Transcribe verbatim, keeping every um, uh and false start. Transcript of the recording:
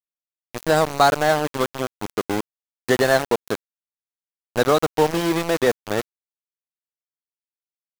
svého marného životního způsobu, zděděného otcem. Nebylo to pomíjivými věcmi,